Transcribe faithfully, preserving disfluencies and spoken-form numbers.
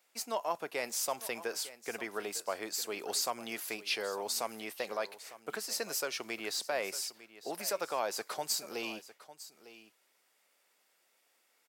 He's not up against something that's going to be released by Hootsuite or some new feature or some new thing. Like, because it's in the social media space, all these other guys are constantly